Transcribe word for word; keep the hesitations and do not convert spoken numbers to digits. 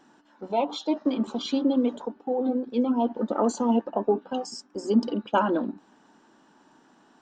Werkstätten in verschiedenen Metropolen innerhalb und außerhalb Europas sind in Planung.